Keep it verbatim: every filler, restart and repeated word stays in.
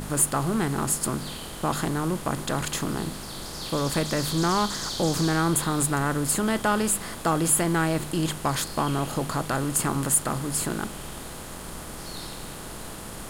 վստահում են Աստծուն, վախենալու պատճառ չունեն, որովհետև նա, ով նրանց հանձնարարություն է տալիս, տալիս է նաև իր պաշտպանող հոգատարության վստահությունը։